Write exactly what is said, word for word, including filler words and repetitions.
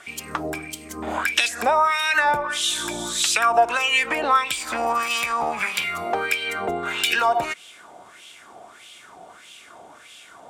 There's no one else, so the glory belongs to you, Lord.